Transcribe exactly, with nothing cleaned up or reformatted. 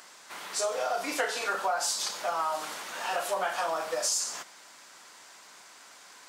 So a V thirteen request um, had a format kind of like this.